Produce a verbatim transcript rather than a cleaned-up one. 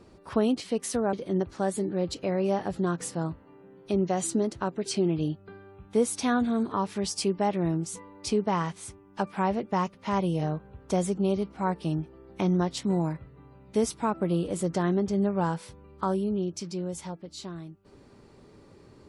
Quaint fixer-upper in the Pleasant Ridge area of Knoxville. Investment opportunity. This townhome offers two bedrooms, two baths, a private back patio, designated parking, and much more. This property is a diamond in the rough. All you need to do is help it shine.